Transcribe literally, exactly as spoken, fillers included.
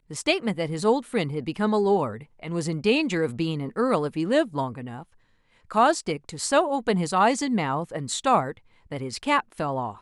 The statement that his old friend had become a lord and was in danger of being an earl if he lived long enough caused Dick to so open his eyes and mouth and start that his cap fell off.